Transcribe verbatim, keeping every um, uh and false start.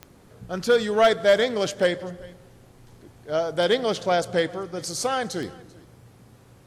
until you write that English paper, uh, that English class paper that's assigned to you.